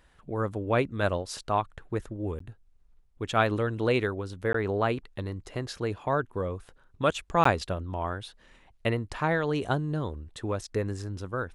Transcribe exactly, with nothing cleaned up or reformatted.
were of white metal stocked with wood, which I learned later was very light and intensely hard growth, much prized on Mars, and entirely unknown to us denizens of Earth.